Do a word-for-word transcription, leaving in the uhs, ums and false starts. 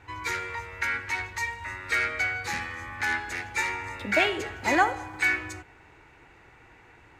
准备来喽！